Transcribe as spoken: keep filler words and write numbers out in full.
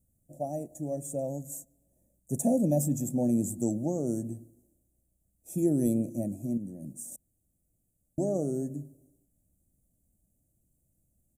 Apply it to ourselves. The title of the message this morning is The Word, Hearing and Hindrance. Word